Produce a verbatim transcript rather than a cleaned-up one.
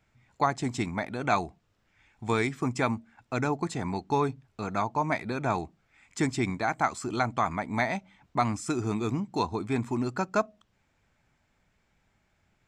qua chương trình Mẹ đỡ đầu. Với phương châm ở đâu có trẻ mồ côi, ở đó có mẹ đỡ đầu, chương trình đã tạo sự lan tỏa mạnh mẽ bằng sự hưởng ứng của hội viên phụ nữ các cấp.